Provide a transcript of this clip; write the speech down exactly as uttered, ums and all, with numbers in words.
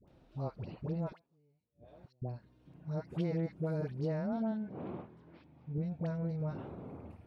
Akhiri perjalanan bintang lima.